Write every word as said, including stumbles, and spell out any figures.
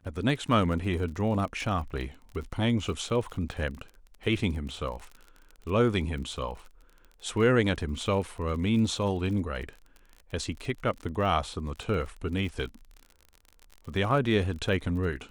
At the next moment he had drawn up sharply, with pangs of self-contempt, hating himself, loathing himself, swearing at himself for a mean-souled ingrate, as he kicked up the grass and the turf beneath it. But the idea had taken root,